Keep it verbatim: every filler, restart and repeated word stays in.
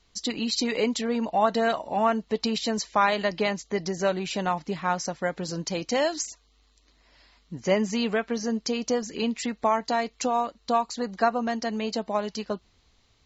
to issue interim order on petitions filed against the dissolution of the House of Representatives. Gen Z representatives in tripartite talks with government and major political